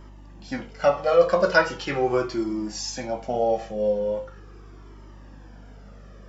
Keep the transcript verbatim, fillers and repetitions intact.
he come a couple times he came over to Singapore for